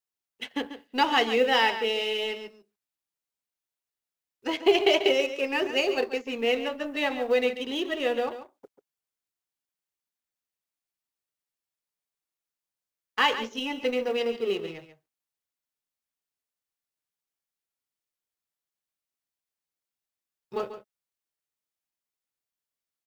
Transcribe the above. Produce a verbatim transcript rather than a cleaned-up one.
Nos ayuda a que que no sé, porque sin él no tendríamos buen equilibrio, ¿no? Ah, y siguen teniendo bien equilibrio. Bueno,